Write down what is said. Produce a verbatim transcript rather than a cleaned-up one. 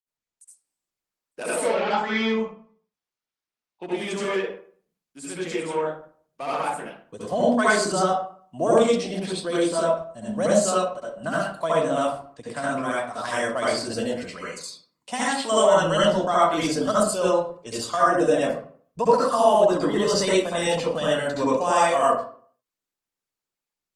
That's all I got for you. Hope you enjoyed it. This has been James Orr. Bye-bye for now. With home prices up, mortgage interest rates up, and rents up, but not quite enough to counteract the higher prices and interest rates. Cash flow on rental properties in Huntsville is harder than ever. Book a call with the Real Estate Financial Planner to apply our